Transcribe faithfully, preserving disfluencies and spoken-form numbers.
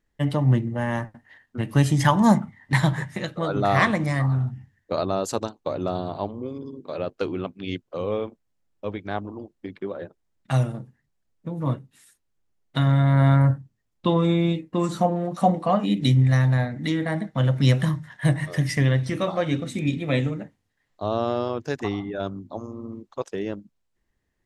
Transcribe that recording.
cho mình và về quê sinh sống thôi. Đó, ước mơ gọi cũng là khá là nhàn. gọi là sao ta, gọi là ông muốn gọi là tự lập nghiệp ở ở Việt Nam luôn đúng không, kiểu kiểu vậy á. Ờ, đúng rồi. À, tôi tôi không không có ý định là là đi ra nước ngoài lập nghiệp đâu. Ờ. Thực sự là chưa có bao giờ có suy nghĩ như vậy luôn đó. Ờ, thế thì um, ông có thể um,